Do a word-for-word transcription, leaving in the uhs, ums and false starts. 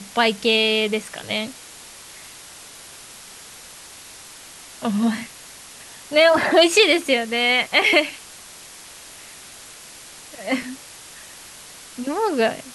ぱい系ですかね。ね、美味しいですよね。芋が